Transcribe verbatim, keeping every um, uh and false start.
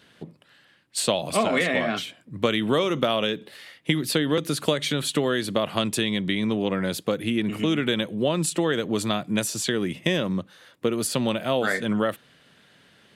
saw Sasquatch, oh, yeah, yeah. but he wrote about it. He so he wrote this collection of stories about hunting and being in the wilderness, but he included mm-hmm. in it one story that was not necessarily him, but it was someone else right. in reference.